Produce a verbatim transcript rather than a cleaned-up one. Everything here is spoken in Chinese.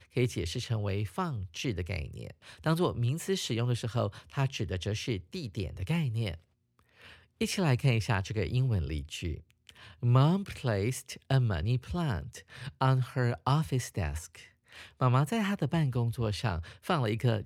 可以解释成为放置的概念。当作名词使用的时候，它指的则是地点的概念。一起来看一下这个英文例句。Mom placed a money plant on her office desk. 妈妈在她的办公桌上放了一棵